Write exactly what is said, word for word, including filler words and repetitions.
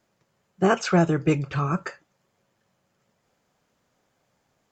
That's rather big talk!